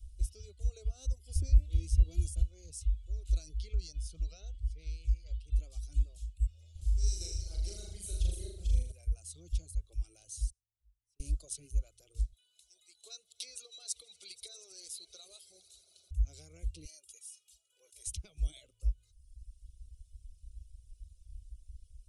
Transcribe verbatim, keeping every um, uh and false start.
Estudio, ¿cómo le va, don José? Y dice, buenas tardes. ¿Todo tranquilo y en su lugar? Sí, aquí trabajando. ¿Desde a qué hora empieza a chofer? Desde a las ocho hasta como a las cinco o seis de la tarde. ¿Y cuánto, qué es lo más complicado de su trabajo? Agarrar clientes, porque está muerto.